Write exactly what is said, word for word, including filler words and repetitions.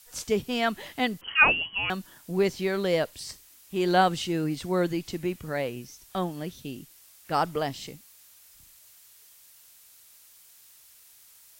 to him and praise him with your lips. He loves you. He's worthy to be praised. Only he. God bless you.